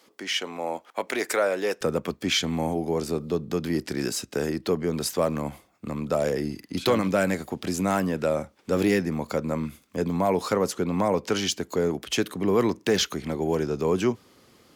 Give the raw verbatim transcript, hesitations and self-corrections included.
pišemo, a prije kraja ljeta da potpišemo ugovor za do, do dvije tisuće tridesete. I to bi onda stvarno nam daje i, i to nam daje nekako priznanje da, da vrijedimo kad nam jednu malu Hrvatsku, jedno malo tržište koje je u početku bilo vrlo teško ih nagovori da dođu.